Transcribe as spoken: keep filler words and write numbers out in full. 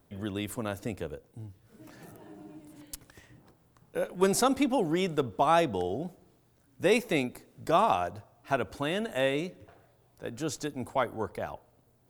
relief when I think of it. Uh, when some people read the Bible, they think God had a plan A that just didn't quite work out.